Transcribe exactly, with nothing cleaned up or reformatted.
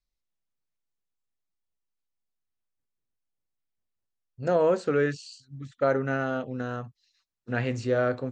No, solo es buscar una, una, una agencia